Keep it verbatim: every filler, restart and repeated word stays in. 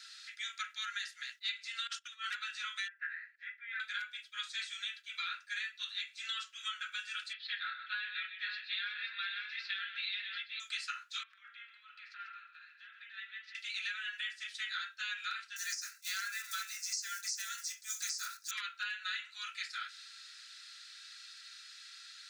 CPU performance में Exynos to one double zero बेहतर है। जीपीयू या ग्राफिक्स प्रोसेस यूनिट की बात करें तो Exynos to one double zero chipset आता है latest ARM minus seventy eight GPU के साथ, जो फोर्टीन कोर के साथ आता है, जबकि डायमेंसिटी इलेवन हंड्रेड चिपसेट आता है last generation ARM minus seventy seven GPU के साथ, जो आता है नाइन कोर के साथ।